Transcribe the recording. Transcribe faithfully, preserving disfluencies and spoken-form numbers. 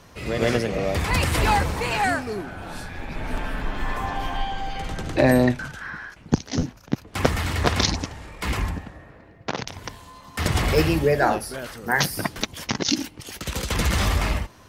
Rain isn't going. Face your fear! Uh. eighty red out. Nice.